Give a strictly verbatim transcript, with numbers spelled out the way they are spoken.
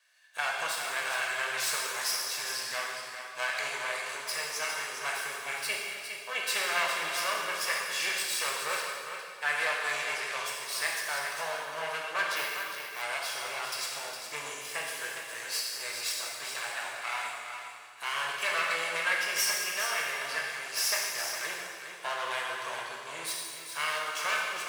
Uh, possibly uh, known as some of the last two years ago. Uh, anyway, it turns out it was left field beauty. Only two and a half minutes long, but uh, just so good. Uh, the opening is a gospel set uh, called Northern Magic. Uh, that's from an artist called Billy Fedford. There's a spelled B I L I. And it came out in nineteen seventy-nine. It was actually the second album on a label called Good News. And the track was